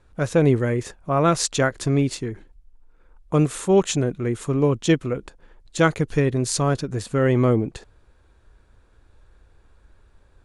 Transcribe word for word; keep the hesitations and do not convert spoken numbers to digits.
At any rate, I'll ask Jack to meet you." Unfortunately for Lord Giblet, Jack appeared in sight at this very moment.